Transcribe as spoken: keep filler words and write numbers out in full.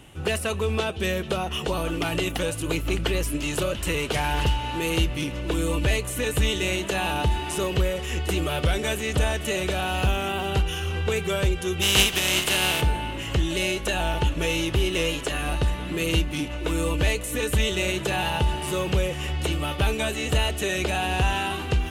Bless with my paper, world manifest with the grace and disoteka. Maybe we'll make sense later. Somewhere, Tima Bangas is a tega. We're going to be better. Later, maybe later. Maybe we'll make sense later. Somewhere, Tima Bangas is a tega.